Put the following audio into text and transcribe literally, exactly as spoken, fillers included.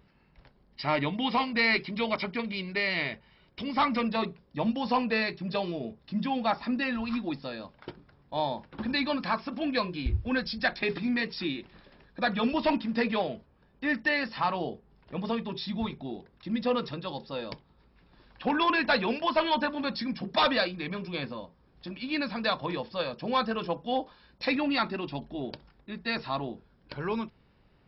자, 연보성 대 김정우가 첫 경기인데 통상전적 연보성 대 김정우, 김정우가 삼 대 일로 이기고 있어요. 어, 근데 이거는 다 스폰 경기. 오늘 진짜 개 빅매치. 그 다음 연보성 김태경 일 대 사로 연보성이 또 지고 있고 김민철은 전적 없어요. 결론은 일단 연보성이 어떻게 보면 지금 족밥이야. 이 네 명 중에서 지금 이기는 상대가 거의 없어요. 정우한테도 졌고 태경이한테도 졌고 일 대 사로 결론은